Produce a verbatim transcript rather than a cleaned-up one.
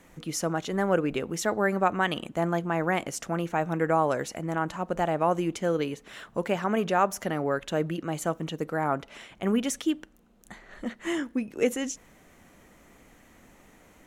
Thank you so much. And then what do we do? We start worrying about money. Then like my rent is twenty-five hundred dollars. And then on top of that, I have all the utilities. Okay, how many jobs can I work till I beat myself into the ground? And we just keep, we it's, it's,